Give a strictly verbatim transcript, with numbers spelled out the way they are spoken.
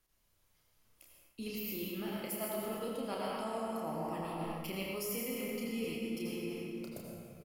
Il film è stato prodotto dalla Toho Company, che ne possiede tutti i diritti.